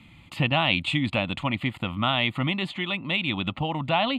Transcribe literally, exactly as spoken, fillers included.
Today, Tuesday the twenty-fifth of May, from Industry Link Media with the Portal Daily,